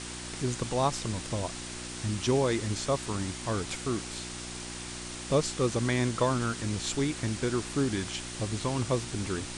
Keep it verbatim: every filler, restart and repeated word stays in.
is the blossom of thought, and joy and suffering are its fruits. Thus does a man garner in the sweet and bitter fruitage of his own husbandry.